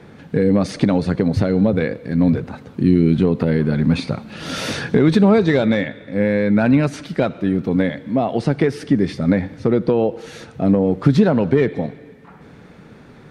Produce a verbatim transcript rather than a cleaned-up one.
えーまあ、好きなお酒も最後まで飲んでたという状態でありました。えー、うちの親父がね、えー、何が好きかっていうとね、まあ、お酒好きでしたね。それとあのクジラのベーコン